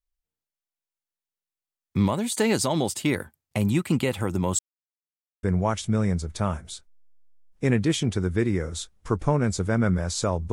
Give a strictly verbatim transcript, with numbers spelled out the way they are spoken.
Mother's Day is almost here, and you can get her the most been watched millions of times. In addition to the videos, proponents of M M S sell